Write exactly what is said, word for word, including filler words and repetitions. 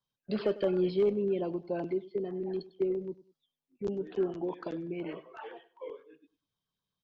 dufatanyije n'Inkeragutabara ndetse na Minisiteri y'Umutungo Kamere